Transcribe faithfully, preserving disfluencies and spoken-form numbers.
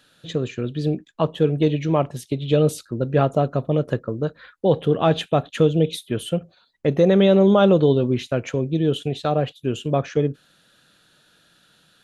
çalışıyoruz. Bizim atıyorum gece cumartesi gece canın sıkıldı. Bir hata kafana takıldı. Otur aç bak çözmek istiyorsun. E, deneme yanılmayla da oluyor bu işler. Çoğu giriyorsun işte araştırıyorsun. Bak şöyle